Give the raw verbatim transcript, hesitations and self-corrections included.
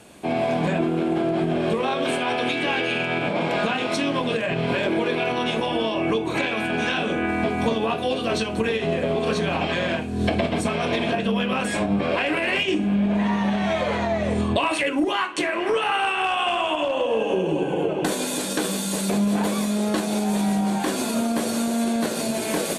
ドラムスあとギターに大注目で、えー、これからの日本をロック界を担うこの若人たちのプレイで僕たちが、えー、盛んでみたいと思います。 Are you ready? Okay, rock and roll!